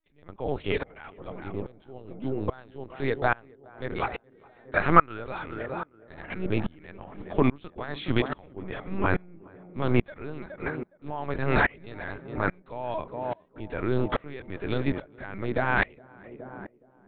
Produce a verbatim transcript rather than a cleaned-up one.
มันก็โอเคธรรมดาเรามีช่วงยุ่งบ้างช่วงเครียดบ้างไม่เป็นไรแต่ถ้ามันเรื้อรังเรื้อรังอันนี้ไม่ดีแน่นอนคนรู้สึกว่าชีวิตของคุณเนี่ยมันมันมีแต่เรื่องนั้นมองไปทางไหนเนี่ยนะมันก็ก็มีแต่เรื่องเครียดมีแต่เรื่องที่จัดการไม่ได้